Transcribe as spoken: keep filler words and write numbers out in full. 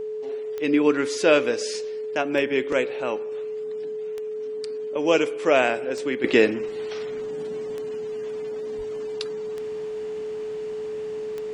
in the order of service, that may be a great help. A word of prayer as we begin.